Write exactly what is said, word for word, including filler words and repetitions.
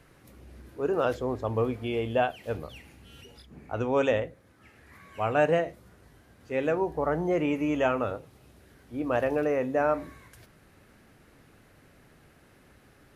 ഒരു നാശവും സംഭവിക്കുകയില്ല എന്ന്. അതുപോലെ വളരെ ചിലവ് കുറഞ്ഞ രീതിയിലാണ് ഈ മരങ്ങളെയെല്ലാം